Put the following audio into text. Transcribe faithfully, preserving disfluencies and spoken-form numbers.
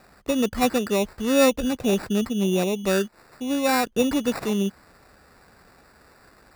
Then the peasant girl threw open the casement and the yellow bird flew out into the streamy